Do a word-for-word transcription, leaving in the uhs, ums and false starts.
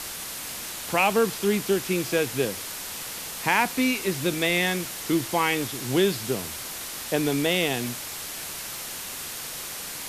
Proverbs three thirteen says this: happy is the man who finds wisdom and the man